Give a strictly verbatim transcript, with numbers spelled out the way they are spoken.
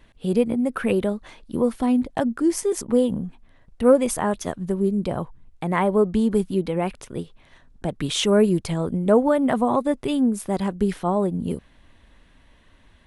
Hidden in the cradle, you will find a goose's wing. Throw this out of the window, and I will be with you directly. But be sure you tell no one of all the things that have befallen you."